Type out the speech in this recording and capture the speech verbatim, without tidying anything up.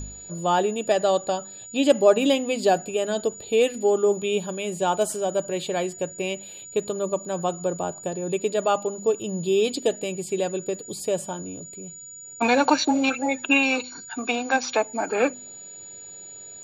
वाल ही नहीं पैदा होता। ये जब बॉडी लैंग्वेज जाती है ना तो फिर वो लोग भी हमें ज़्यादा से ज़्यादा प्रेशराइज करते हैं कि तुम लोग अपना वक्त बर्बाद कर रहे हो, लेकिन जब आप उनको इंगेज करते हैं किसी लेवल पे तो उससे आसानी होती है। मेरा क्वेश्चन ये है कि बीइंग अ स्टेप मदर